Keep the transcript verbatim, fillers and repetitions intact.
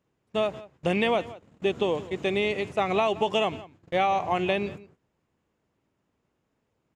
धन्यवाद देतो की त्यांनी एक चांगला उपक्रम या ऑनलाईन